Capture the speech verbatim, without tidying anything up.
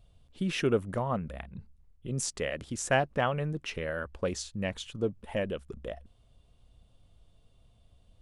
He should have gone then. Instead, he sat down in the chair placed next to the head of the bed.